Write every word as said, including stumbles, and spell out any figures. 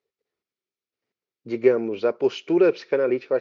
digamos, a postura psicanalítica